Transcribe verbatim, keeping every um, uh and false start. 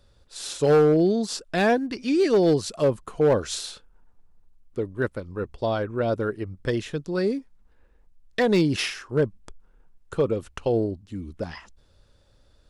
Soles and eels, of course, the Gryphon replied rather impatiently. Any shrimp could have told you that.